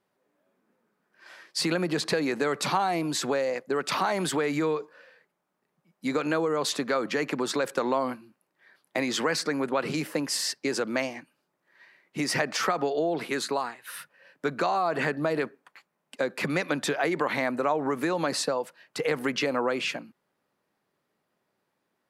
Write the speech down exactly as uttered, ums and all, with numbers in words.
See, let me just tell you, there are times where, there are times where you're, you got nowhere else to go. Jacob was left alone, and he's wrestling with what he thinks is a man. He's had trouble all his life, but God had made a, a commitment to Abraham that I'll reveal myself to every generation.